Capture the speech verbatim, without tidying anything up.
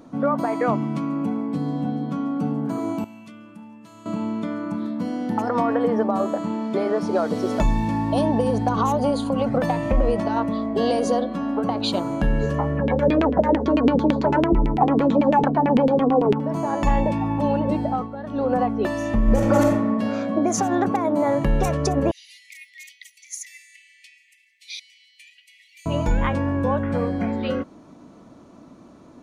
drop by drop. Our model is about laser security system. In this, the house is fully protected with the laser protection. When you can see this is sun and this is earth and this is moon. The sun and moon it occur lunar eclipse. The, the solar panel capture the and go through stream.